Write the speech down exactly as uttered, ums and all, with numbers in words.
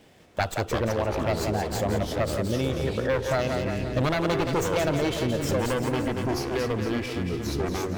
That's what you're going to want to press next. So I'm going to press the mini airplane, and then I'm going to get this animation that says, and then I'm going to get this animation that says,